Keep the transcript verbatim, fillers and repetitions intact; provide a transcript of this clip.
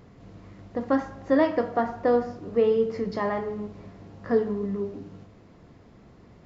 the first select the fastest way to Jalan Kelulut